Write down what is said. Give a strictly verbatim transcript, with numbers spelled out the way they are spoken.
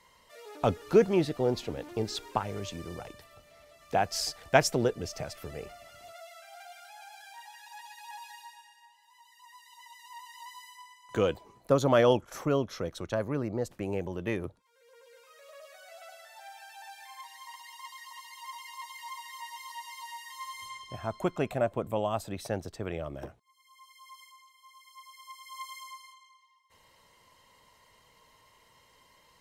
A good musical instrument inspires you to write. That's, that's the litmus test for me. Good. Those are my old trill tricks, which I've really missed being able to do. Now, how quickly can I put velocity sensitivity on that?